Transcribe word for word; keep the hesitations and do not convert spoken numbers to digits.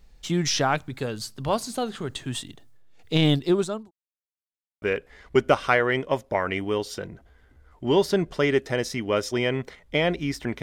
huge shock because the Boston Celtics were a two seed, and it was unbelievable. It with the hiring of Barney Wilson. Wilson played at Tennessee Wesleyan and Eastern